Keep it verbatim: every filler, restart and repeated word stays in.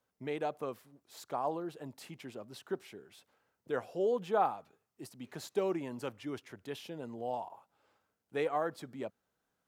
made up of scholars and teachers of the Scriptures. Their whole job is to be custodians of Jewish tradition and law. They are to be a